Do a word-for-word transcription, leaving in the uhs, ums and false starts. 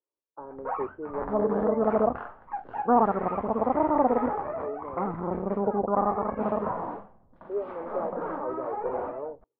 ตาหนึ่งติดที่วนเรื่องมันกลายเป็นข่าวใหญ่ไปแล้ว